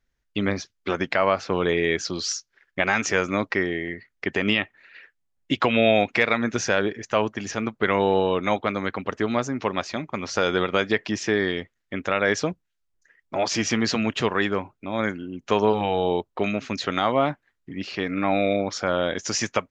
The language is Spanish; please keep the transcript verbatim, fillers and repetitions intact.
y me platicaba sobre sus ganancias, ¿no? Que, que tenía y como qué herramientas se hab- estaba utilizando, pero no, cuando me compartió más información, cuando, o sea, de verdad ya quise entrar a eso, no, sí, sí me hizo mucho ruido, ¿no? El, todo cómo funcionaba y dije, no, o sea, esto sí está